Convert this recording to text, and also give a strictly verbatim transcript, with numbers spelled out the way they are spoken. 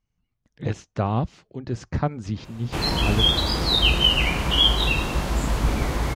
Es darf und es kann sich nicht alles